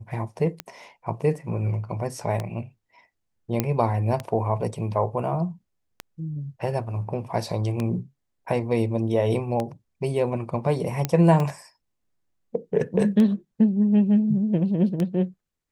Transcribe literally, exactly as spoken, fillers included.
phải học tiếp. Học tiếp thì mình còn phải soạn những cái bài nó phù hợp với trình độ của nó. Ừ. Thế là mình cũng phải soạn những, thay vì mình dạy một, bây giờ mình còn phải dạy hai chấm năm.